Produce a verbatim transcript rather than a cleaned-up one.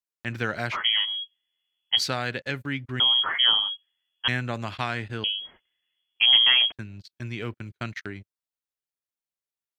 and their ashes beside every green and on the high hills in the open country.